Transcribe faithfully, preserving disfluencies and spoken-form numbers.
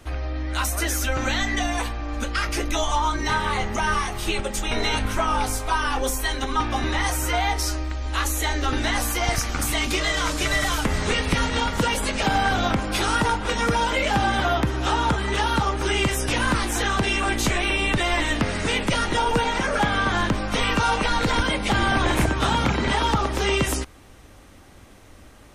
Lost to surrender, but I could go all night. Right here between that crossfire, we'll send them up a message. I send the message, say give it up, give it up. We've got no place to go, caught up in the rodeo. Oh no, please God, tell me we're dreaming. We've got nowhere to run, they've all got loaded guns. Oh no, please.